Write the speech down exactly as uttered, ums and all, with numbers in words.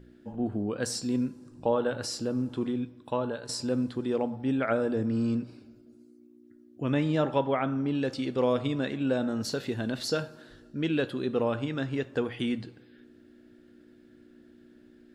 ربه أسلم قال أسلمت, لل قال أسلمت لرب العالمين. ومن يرغب عن ملة إبراهيم إلا من سفه نفسه. ملة إبراهيم هي التوحيد.